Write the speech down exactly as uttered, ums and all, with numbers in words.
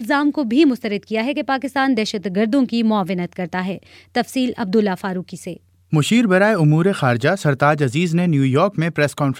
इल्ज़ाम को भी मुस्तरद किया है कि पाकिस्तान दहशतगर्दों की मुआवनत करता है। तफसील अब्दुल्ला फारूकी से। मुशीर बराए उमूर खारजा सरताज अजीज़ ने न्यूयॉर्क में प्रेस कॉन्फ्रेंस